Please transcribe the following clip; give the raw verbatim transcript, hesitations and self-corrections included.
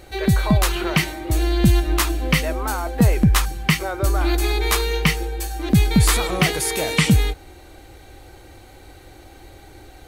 That Coltrane, that Miles Davis, nothing like something like a sketch.